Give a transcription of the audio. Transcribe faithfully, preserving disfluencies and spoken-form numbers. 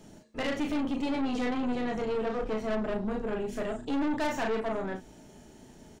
Pero Stephen King tiene millones y millones de libros porque ese hombre es muy prolífero y nunca sabía por dónde.